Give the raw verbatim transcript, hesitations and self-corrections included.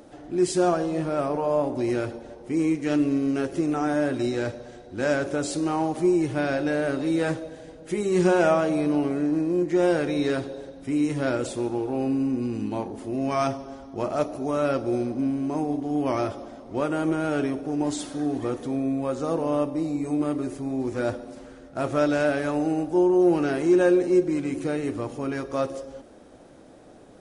لسعيها راضية في جنة عالية لا تسمع فيها لاغية فيها عين جارية فيها سرر مرفوعة وأكواب موضوعة ونمارق مصفوفة وزرابي مبثوثة أفلا ينظرون إلى الإبل كيف خلقت